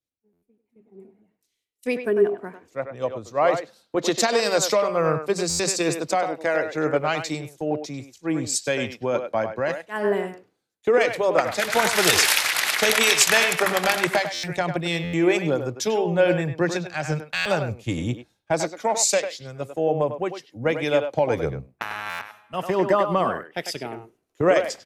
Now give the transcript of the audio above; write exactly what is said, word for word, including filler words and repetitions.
Three Penny Opera. Three Penny Opera's right. Which Italian astronomer and physicist is the title character of a nineteen forty-three stage work by Brecht? Galileo. Correct, well done. Ten points for this. Taking its name from a manufacturing company in New England, the tool known in Britain as an Allen key has a cross-section in the form of which regular polygon? Nuffield Gard Murray. Hexagon. Correct.